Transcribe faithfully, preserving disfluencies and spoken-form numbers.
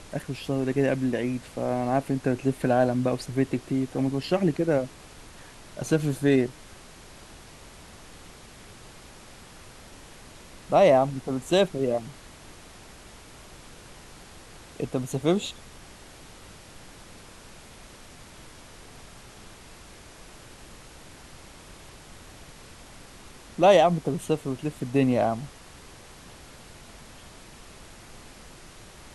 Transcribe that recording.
اخر الشهر ده كده قبل العيد، فانا عارف انت بتلف العالم بقى وسافرت كتير، فما ترشح لي كده اسافر فين؟ لا يا عم انت بتسافر يا عم. انت ما بتسافرش؟ لا يا عم انت بتسافر وتلف الدنيا يا عم.